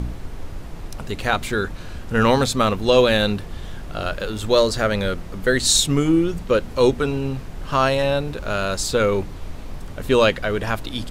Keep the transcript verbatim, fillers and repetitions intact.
They capture an enormous amount of low end, uh, as well as having a, a very smooth but open high end. Uh, so I feel like I would have to e